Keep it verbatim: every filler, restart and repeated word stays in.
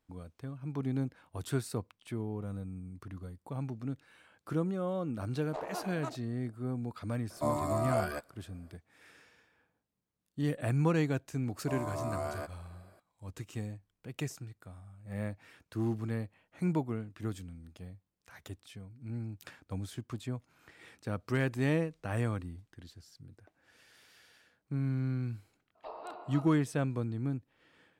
것 같아요. 한 부류는 어쩔 수 없죠라는 부류가 있고, 한 부분은 그러면 남자가 뺏어야지, 그거 뭐 가만히 있으면 되느냐 그러셨는데, 이 앤머레이 같은 목소리를 가진 남자가 어떻게 뺏겠습니까? 예, 두 분의 행복을 빌어주는 게 다겠죠. 음, 너무 슬프죠. 자, 브래드의 다이어리 들으셨습니다. 음, 육오일삼 번님은